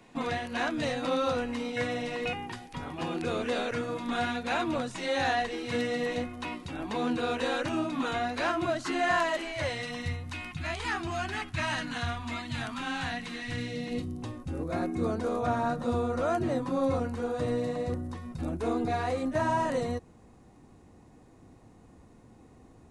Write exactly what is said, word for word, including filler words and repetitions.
Wena mehonie Namondo rumaga mosiarie Namondo rumaga mosiarie Kaya mwonekana monyamarie Tugatuondo wa goro ne mondo e Mondonga indare